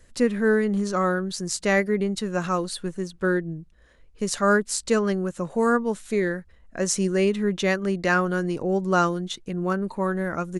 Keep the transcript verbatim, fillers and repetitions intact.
lifted her in his arms and staggered into the house with his burden, his heart stilling with a horrible fear as he laid her gently down on the old lounge in one corner of the